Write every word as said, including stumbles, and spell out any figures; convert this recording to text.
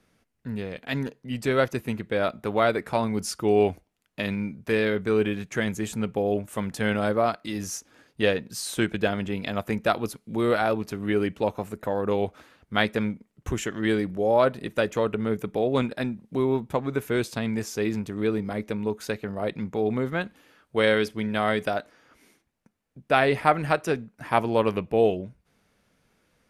Yeah, and you do have to think about the way that Collingwood score and their ability to transition the ball from turnover is, yeah, super damaging. And I think that was, we were able to really block off the corridor, make them push it really wide if they tried to move the ball. And, and we were probably the first team this season to really make them look second rate in ball movement. Whereas we know that they haven't had to have a lot of the ball